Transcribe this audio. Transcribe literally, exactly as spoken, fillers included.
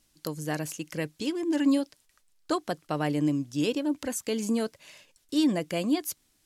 То в заросли крапивы нырнет, то под поваленным деревом проскользнет и, наконец,